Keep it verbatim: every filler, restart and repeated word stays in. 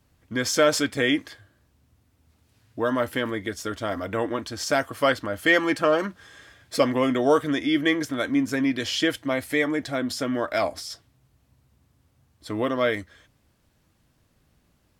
necessitate where my family gets their time. I don't want to sacrifice my family time, so I'm going to work in the evenings, and that means I need to shift my family time somewhere else. So what am I